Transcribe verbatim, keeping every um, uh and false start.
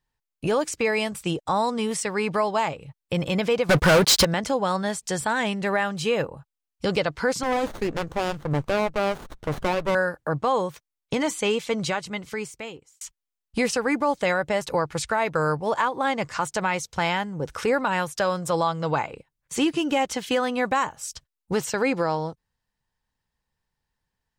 You'll experience the all-new Cerebral Way, an innovative approach to mental wellness designed around you. You'll get a personalized treatment plan from a therapist, prescriber, or both in a safe and judgment-free space. Your Cerebral therapist or prescriber will outline a customized plan with clear milestones along the way, so you can get to feeling your best. With Cerebral,